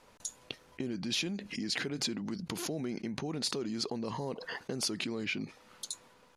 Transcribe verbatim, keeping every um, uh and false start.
In addition, he is credited with performing important studies on the heart and circulation.